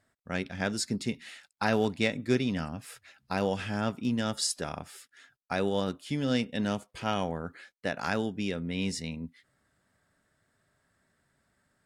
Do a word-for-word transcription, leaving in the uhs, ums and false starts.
right? I have this continue. I will get good enough. I will have enough stuff. I will accumulate enough power that I will be amazing.